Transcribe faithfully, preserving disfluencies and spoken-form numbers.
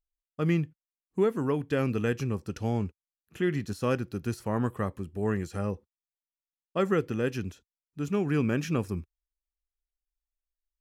I mean, whoever wrote down the legend of the Tawn clearly decided that this farmer crap was boring as hell. I've read the legend. There's no real mention of them.